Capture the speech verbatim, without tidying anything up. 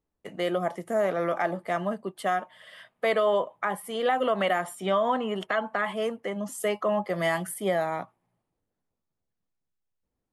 de los artistas de la, a los que vamos a escuchar, pero así la aglomeración y tanta gente, no sé, como que me da ansiedad.